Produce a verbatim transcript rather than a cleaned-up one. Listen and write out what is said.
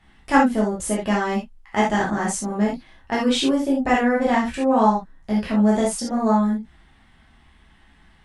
"Come, Philip," said Guy, at that last moment, "I wish you would think better of it after all, and come with us to Milan."